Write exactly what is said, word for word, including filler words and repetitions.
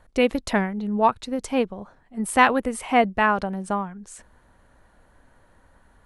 David turned and walked to the table and sat with his head bowed on his arms.